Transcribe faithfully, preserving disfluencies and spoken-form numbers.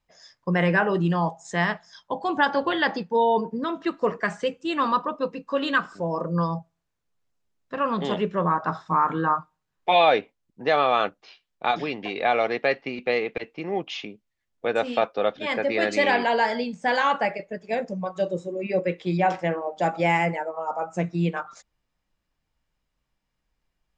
come regalo di nozze, ho comprato quella tipo non più col cassettino, ma proprio piccolina a forno. Però non ci ho Mm. riprovata a farla. Poi andiamo avanti. Ah, quindi allora ripeti i pe- i pettinucci, poi ti ha Sì, fatto la niente, poi frittatina c'era di... la- la- l'insalata che praticamente ho mangiato solo io perché gli altri erano già pieni, avevano la panza china.